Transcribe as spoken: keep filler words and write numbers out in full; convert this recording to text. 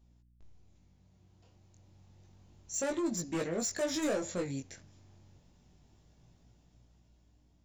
салют сбер расскажи алфавит